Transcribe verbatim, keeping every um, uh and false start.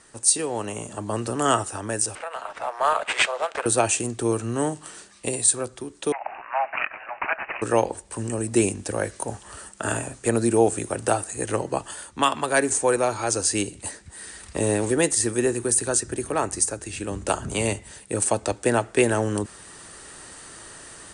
Stazione abbandonata, mezza franata, ma ci sono tante rosacee intorno e soprattutto ro- prugnoli dentro, ecco, eh, pieno di rovi, guardate che roba, ma magari fuori dalla casa sì. Eh, ovviamente se vedete queste case pericolanti stateci lontani, eh. E ho fatto appena appena uno